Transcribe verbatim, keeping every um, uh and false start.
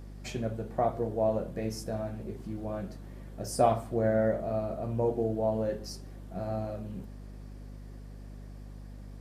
of the proper wallet based on if you want a software, uh, a mobile wallet, um,